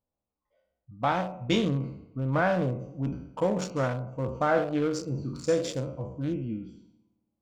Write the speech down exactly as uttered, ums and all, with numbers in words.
But Bing remained with Couchran for five years in succession of reviews.